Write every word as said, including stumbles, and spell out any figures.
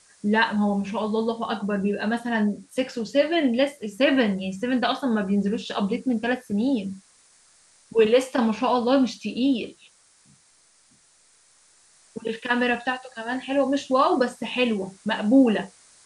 لا، ما هو ما شاء الله الله اكبر، بيبقى مثلا ستة و7 لسه سبعة، يعني سبعة ده اصلا ما بينزلوش ابديت من ثلاث سنين، ولسه ما شاء الله مش تقيل. والكاميرا بتاعته كمان حلوه، مش واو بس حلوه مقبوله.